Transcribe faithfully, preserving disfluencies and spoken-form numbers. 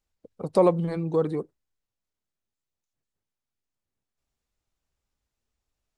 طلب من جوارديولا.